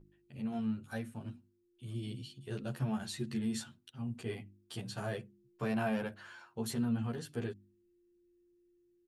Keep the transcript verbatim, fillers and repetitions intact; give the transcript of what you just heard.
en un iPhone y, y es la que más se utiliza, aunque quién sabe, pueden haber opciones mejores, pero